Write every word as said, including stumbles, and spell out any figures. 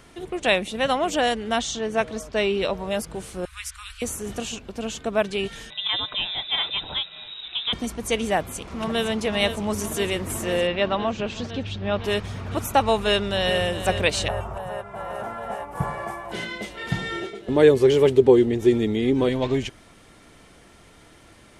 Nie wykluczają się. Wiadomo, że nasz zakres tutaj obowiązków wojskowych jest trosz, troszkę bardziej specjalizacji. No my będziemy jako muzycy, więc wiadomo, że wszystkie przedmioty w podstawowym zakresie. Mają zagrzewać do boju między innymi, mają łagodzić